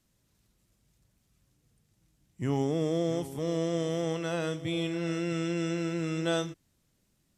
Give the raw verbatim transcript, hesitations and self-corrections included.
يوفون بالنذر